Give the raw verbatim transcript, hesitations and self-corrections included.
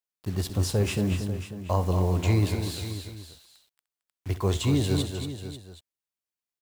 the dispensation of the Lord Jesus. Because Jesus